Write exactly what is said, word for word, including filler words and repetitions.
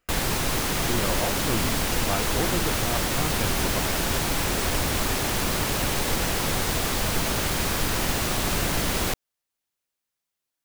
They are also used by over-the-top content providers.